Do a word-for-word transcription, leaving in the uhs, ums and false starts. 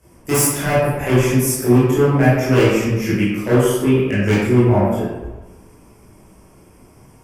This type of patient's skeletal maturation should be closely and regularly monitored.